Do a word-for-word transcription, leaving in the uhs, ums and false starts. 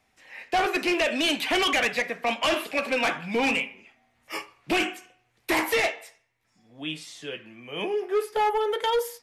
That was the game that me and Kendall got ejected from unsportsmanlike mooning. Wait, that's it! We should moon Gustavo and the ghost?